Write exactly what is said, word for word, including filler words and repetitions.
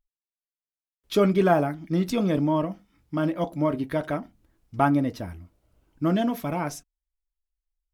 Chon gi lala ne nitie ong'er moro mane ok mor gi kaka bang'e ne chalo. Noneno faras